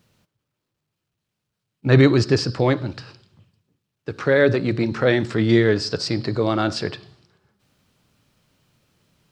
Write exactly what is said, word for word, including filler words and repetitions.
Maybe it was disappointment. The prayer that you've been praying for years that seemed to go unanswered.